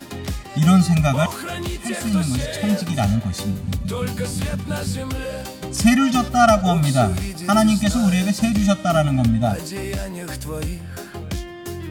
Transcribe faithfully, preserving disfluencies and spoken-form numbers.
이런 생각을 할 수 있는 것이 청직이라는 것입니다. 세를 줬다라고 합니다. 하나님께서 우리에게 세 주셨다라는 겁니다.